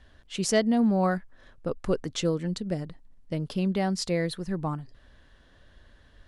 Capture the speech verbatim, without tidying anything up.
She said no more, but put the children to bed, then came downstairs with her bonnet.